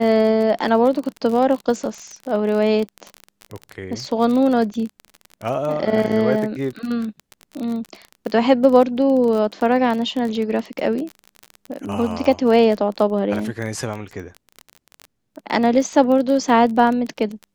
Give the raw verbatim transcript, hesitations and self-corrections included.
آه، انا برضو كنت بقرا قصص او روايات اوكي. الصغنونة دي. اه اه روايات آه، الجيب. أمم، أمم. كنت بحب برضو اتفرج على ناشونال جيوغرافيك قوي. برضو دي كانت اه هواية تعتبر على يعني. فكرة انا لسه بعمل كده. انا لسه برضو ساعات بعمل كده.